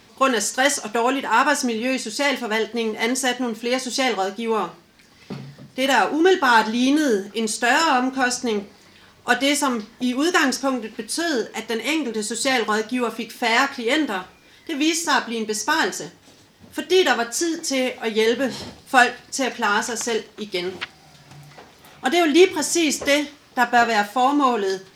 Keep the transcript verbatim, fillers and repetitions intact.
På grund af stress og dårligt arbejdsmiljø i socialforvaltningen ansat nogle flere socialrådgivere. Det, der umiddelbart lignede en større omkostning, og det, som i udgangspunktet betød, at den enkelte socialrådgiver fik færre klienter, det viste sig at blive en besparelse, fordi der var tid til at hjælpe folk til at klare sig selv igen. Og det er jo lige præcis det, der bør være formålet